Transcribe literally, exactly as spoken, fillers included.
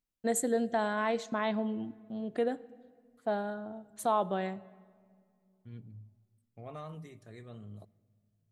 الناس اللي انت عايش معاهم وكده، فصعبة يعني. م- م. هو انا عندي تقريبا